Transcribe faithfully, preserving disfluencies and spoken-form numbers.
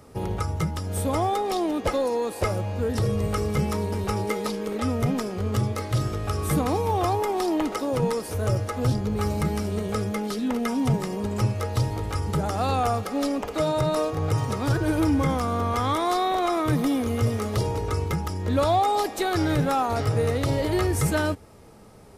ਸੋਂ ਤੋ ਸਪਨੇ ਨੂੰ, ਸੋਂ ਤੋ ਸਪਨੇ ਮਿਲੂੰ, ਜਾਗੂੰ ਤੋ ਮਨ ਮਾਹੀ, ਲੋਚਨ ਰਾਤੇ ਸਭ